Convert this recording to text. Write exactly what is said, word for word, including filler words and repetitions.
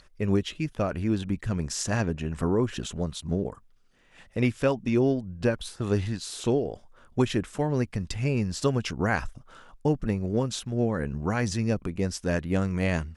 in which he thought he was becoming savage and ferocious once more, and he felt the old depths of his soul, which had formerly contained so much wrath, opening once more and rising up against that young man.